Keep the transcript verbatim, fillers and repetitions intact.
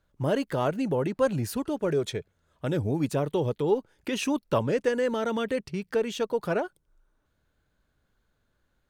મારી કારની બોડી પર લીસોટો પડ્યો છે અને હું વિચારતો હતો કે શું તમે તેને મારા માટે ઠીક કરી શકો ખરા?